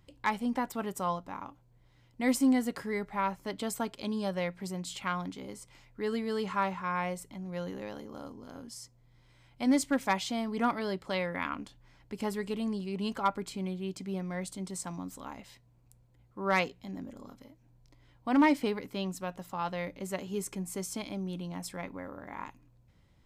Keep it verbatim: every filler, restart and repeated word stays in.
I think that's what it's all about. Nursing is a career path that, just like any other, presents challenges, really, really high highs and really, really low lows. In this profession, we don't really play around because we're getting the unique opportunity to be immersed into someone's life, right in the middle of it. One of my favorite things about the Father is that He's consistent in meeting us right where we're at.